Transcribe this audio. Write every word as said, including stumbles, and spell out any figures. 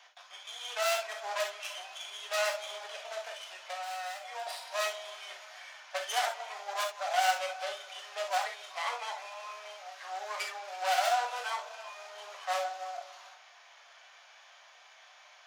لإيلاف قريش إيلافهم رحلة الشتاء والصيف فليعبدوا رب هذا البيت الذي أطعمهم من جوع وآمنهم من خوف